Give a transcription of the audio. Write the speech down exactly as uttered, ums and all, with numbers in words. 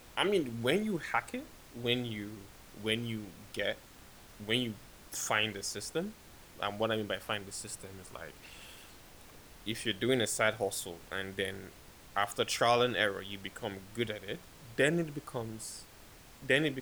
I mean, when you hack it, when you when you get when you find the system, and what I mean by find the system is like, if you're doing a side hustle and then after trial and error you become good at it, then it becomes then it